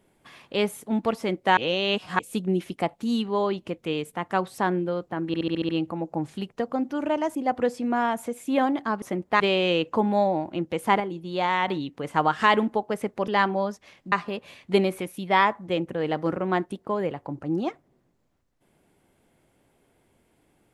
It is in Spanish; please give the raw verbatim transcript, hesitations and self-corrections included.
es un porcentaje significativo y que te está causando también como conflicto con tus relaciones. Y la próxima sesión a presentar de cómo empezar a lidiar y pues a bajar un poco ese porlamos de necesidad dentro del amor romántico de la compañía.